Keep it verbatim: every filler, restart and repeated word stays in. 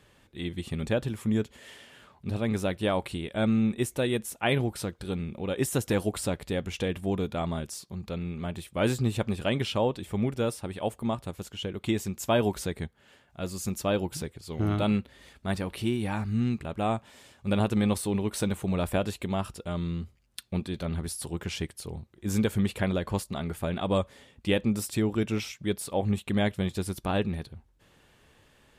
ewig hin und her telefoniert und hat dann gesagt, ja, okay, ähm, ist da jetzt ein Rucksack drin oder ist das der Rucksack, der bestellt wurde damals? Und dann meinte ich, weiß ich nicht, ich habe nicht reingeschaut, ich vermute das, habe ich aufgemacht, habe festgestellt, okay, es sind zwei Rucksäcke. Also es sind zwei Rucksäcke, so. Ja. Und dann meinte er, okay, ja, hm, bla bla. Und dann hat er mir noch so ein Rücksendeformular fertig gemacht, ähm, und dann habe ich es zurückgeschickt, so. Es sind ja für mich keinerlei Kosten angefallen, aber die hätten das theoretisch jetzt auch nicht gemerkt, wenn ich das jetzt behalten hätte.